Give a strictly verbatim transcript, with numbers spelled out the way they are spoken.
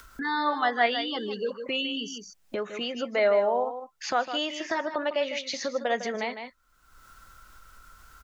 Não, mas aí, amiga, eu fiz. Eu fiz o B O. Só que você sabe como é que é a justiça do Brasil, né?